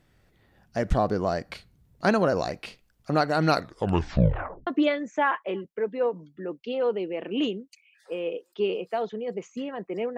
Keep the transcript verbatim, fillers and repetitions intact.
I'd probably like, I know what I like. I'm not, I'm not. Piensa el propio bloqueo de Berlín, eh, que Estados Unidos decide mantener una